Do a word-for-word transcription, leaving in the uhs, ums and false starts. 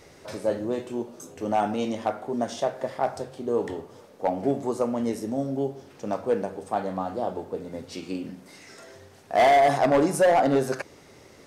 Wachezaji wetu tunaamini hakuna shaka hata kidogo, kwa nguvu za Mwenyezi Mungu tunakwenda kufanya maajabu kwenye mechi hii. Eh, ameuliza inawezekana